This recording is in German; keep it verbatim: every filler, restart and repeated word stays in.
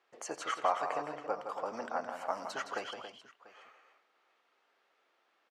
Sätze zur Spracherkennung beim Träumen anfangen zu sprechen.